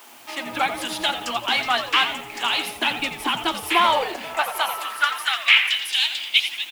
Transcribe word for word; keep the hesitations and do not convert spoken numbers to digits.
Im Drag zur Stadt nur einmal angreifst, dann gibt's hart aufs Maul. Was hast du sonst erwartet? Ich bin